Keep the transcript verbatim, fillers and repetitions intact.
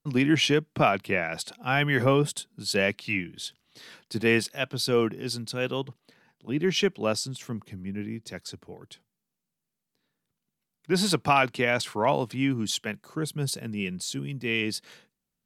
Leadership Podcast. I'm your host, Zach Hughes. Today's episode is entitled Leadership Lessons from Community Tech Support. This is a podcast for all of you who spent Christmas and the ensuing days